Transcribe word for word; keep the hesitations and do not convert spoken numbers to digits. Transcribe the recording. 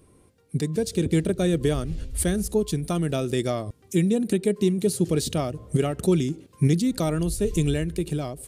दिग्गज क्रिकेटर का यह बयान फैंस को चिंता में डाल देगा। इंडियन क्रिकेट टीम के सुपरस्टार विराट कोहली निजी कारणों से इंग्लैंड के खिलाफ